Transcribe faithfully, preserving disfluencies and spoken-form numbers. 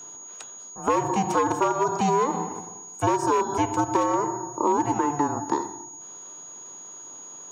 Verb की third form होती है प्लस ऑब्जेक्ट होता है और रिमाइंडर होता है।